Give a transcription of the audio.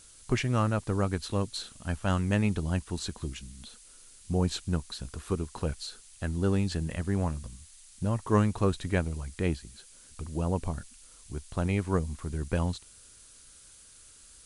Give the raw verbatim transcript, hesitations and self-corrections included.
Pushing on up the rugged slopes, I found many delightful seclusions, moist nooks at the foot of cliffs, and lilies in every one of them, not growing close together like daisies, but well apart, with plenty of room for their bells